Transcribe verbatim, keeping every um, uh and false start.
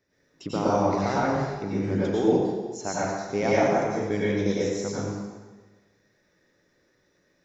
Die waren krank, im Himmel tot, sagt wer, der Könige jetzt zum